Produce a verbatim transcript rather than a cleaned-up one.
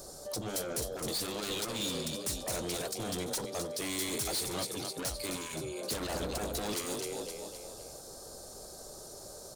como por ese duelo y para mí era como muy importante hacer una película que, que hablara un poco de